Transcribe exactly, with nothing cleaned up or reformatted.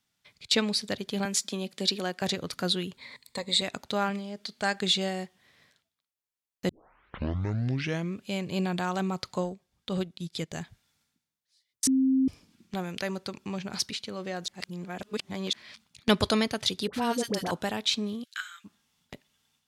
k čemu se tady tihle někteří lékaři odkazují. Takže aktuálně je to tak, že mužem je i nadále matkou toho dítěte. Nevím, tady to možná spíš chtělo vyjádřit. No potom je ta třetí fáze, to je ta operační a